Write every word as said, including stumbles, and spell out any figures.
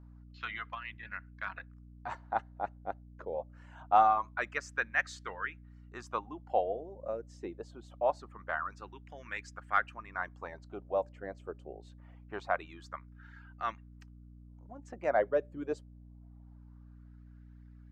So you're buying dinner. Got it. Cool. Um, I guess the next story is the loophole. Uh, let's see. This was also from Barron's. A loophole makes the five twenty-nine plans good wealth transfer tools. Here's how to use them. Um, once again, I read through this